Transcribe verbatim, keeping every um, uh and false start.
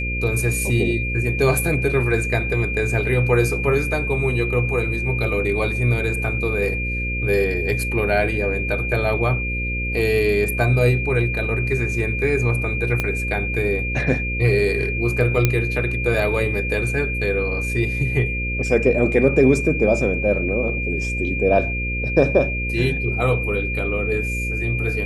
Entonces sí, Ok. se siente bastante refrescante meterse al río, por eso, por eso es tan común, yo creo por el mismo calor, igual si no eres tanto de, de explorar y aventarte al agua, eh, estando ahí por el calor que se siente, es bastante refrescante eh, buscar cualquier charquito de agua y meterse, pero sí, O sea que aunque no te guste, te vas a meter, ¿no? Este, literal. sí, claro, por el calor es, es impresionante.